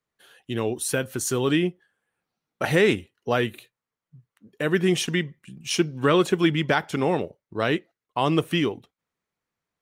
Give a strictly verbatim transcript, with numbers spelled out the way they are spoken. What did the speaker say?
you know, said facility, hey, like everything should be should relatively be back to normal, right? On the field.